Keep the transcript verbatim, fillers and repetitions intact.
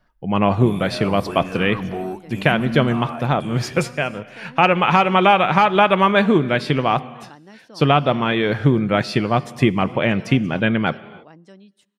och man har hundra kilowatts batteri. Du kan inte göra min matte här, men vi ska säga det. Hade man, hade man ladda, laddar man med hundra kilowatt så laddar man ju hundra kilowattimmar på en timme. Den är med